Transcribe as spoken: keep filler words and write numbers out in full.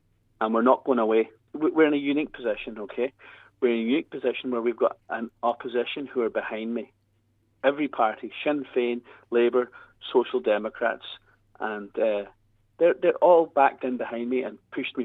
and we're not going away. We're in a unique position, okay? We're in a unique position where we've got an opposition who are behind me. Every party, Sinn Féin, Labour, Social Democrats, and uh, they're they're all backed in behind me and pushed me